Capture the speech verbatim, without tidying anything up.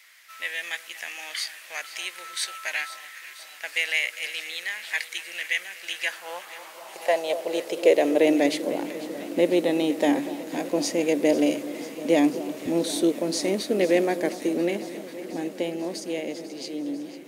Nebema aquí estamos o ativo uso para tabela elimina artigo nebema liga ho kita nia politika da merenda escolar. Nebe da nita aconselha bele diang musu consenso nebema artigo ne mantengo sia S D G.